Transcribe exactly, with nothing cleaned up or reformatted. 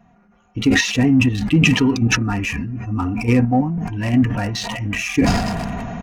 It exchanges digital information among airborne, land-based and ship